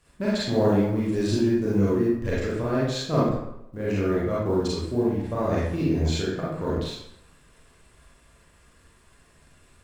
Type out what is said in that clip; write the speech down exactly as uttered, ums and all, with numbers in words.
Next morning, we visited the noted petrified stump, measuring upwards of forty-five feet in circumference.